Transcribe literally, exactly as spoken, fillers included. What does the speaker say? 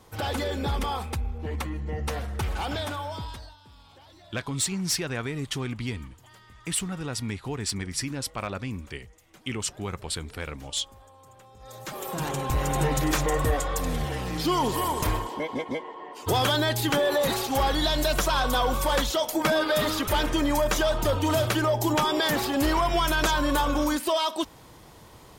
La conciencia de haber hecho el bien es una de las mejores medicinas para la mente y los cuerpos enfermos.